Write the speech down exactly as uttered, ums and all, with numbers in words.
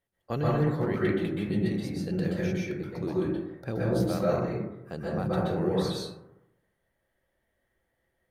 Unincorporated communities in the township include Powells Valley and Matamoros.